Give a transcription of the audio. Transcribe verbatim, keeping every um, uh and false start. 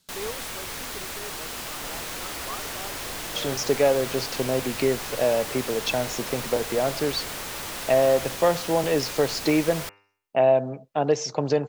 Together just to maybe give uh, people a chance to think about the answers. Uh, the first one is for Stephen, um, and this comes in